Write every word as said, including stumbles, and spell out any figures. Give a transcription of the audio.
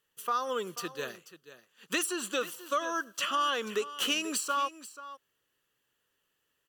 following today. This is the third time that King Solomon